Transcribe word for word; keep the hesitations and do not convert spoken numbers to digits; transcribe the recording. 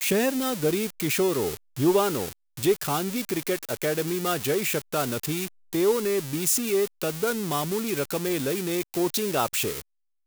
શહેરના ગરીબ કિશોરો, યુવાનો, જે ખાનગી ક્રિકેટ એકેડમીમાં જઈ શકતા નથી, તેઓને બીસીએ તદ્દન મામૂલી રકમે લઈને કોચિંગ આપશે.